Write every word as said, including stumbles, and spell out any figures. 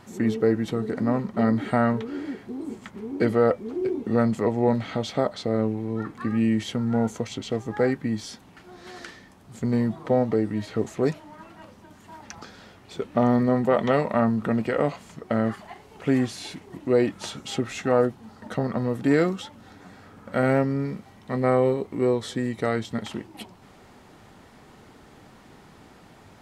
these babies are getting on and how if a when the other one has hatched. I will give you some more photos of the babies, the newborn babies hopefully. So, and on that note, I'm going to get off. Uh, please rate, subscribe, comment on my videos, um, and I will see you guys next week.